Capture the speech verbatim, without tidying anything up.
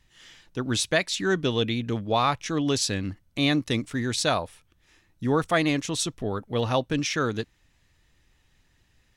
that respects your ability to watch or listen and think for yourself. Your financial support will help ensure that